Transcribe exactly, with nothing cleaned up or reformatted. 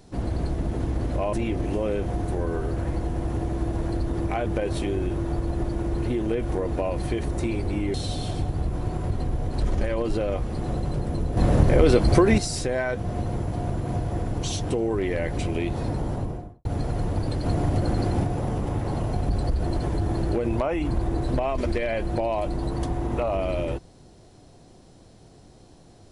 Oh, he lived for, I bet you, he lived for about fifteen years. It was a, it was a pretty sad story, actually. When my mom and dad bought uh,